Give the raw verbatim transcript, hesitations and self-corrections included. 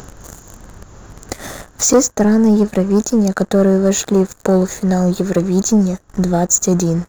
Все страны Евровидения, которые вошли в полуфинал Евровидения двадцать один.